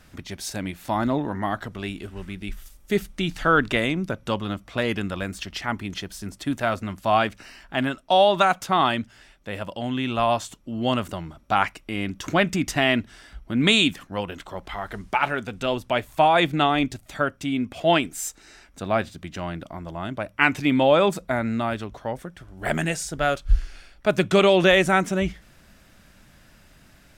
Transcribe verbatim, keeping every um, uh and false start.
Championship semi-final. Remarkably, it will be the fifty-third game that Dublin have played in the Leinster Championship since two thousand five, and in all that time they have only lost one of them, back in twenty ten when Meath rode into Croke Park and battered the Dubs by five nine to thirteen points. Delighted to be joined on the line by Anthony Moyles and Nigel Crawford to reminisce about, about the good old days, Anthony.